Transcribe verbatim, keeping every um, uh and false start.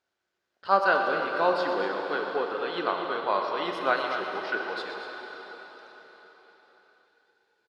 他在文艺高级委员会获得了伊朗绘画和伊斯兰艺术博士头衔。